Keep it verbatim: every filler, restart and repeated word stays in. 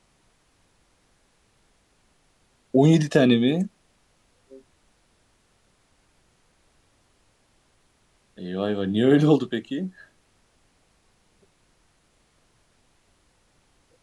on yedi tane mi? Eyvah eyvah. Niye öyle oldu peki?